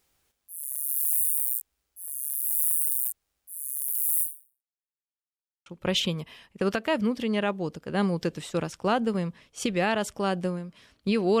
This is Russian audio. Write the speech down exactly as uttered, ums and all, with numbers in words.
Упрощение. Это вот такая внутренняя работа, когда мы вот это все раскладываем, себя раскладываем, его